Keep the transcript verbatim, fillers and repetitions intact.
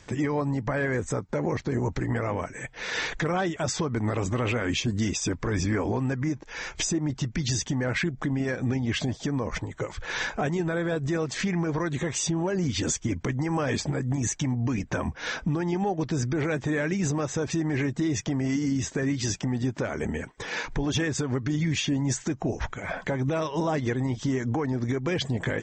и он не появится от того, что его премировали. Край особенно раздражающее действие произвел. Он набит всеми типическими ошибками нынешних киношников. Они норовят делать фильмы вроде как символические, поднимаясь над низким бытом, но не могут избежать реализма со всеми житейскими и историческими деталями. Получается вопиющая нестыковка. Когда лагерники гонят ГБшника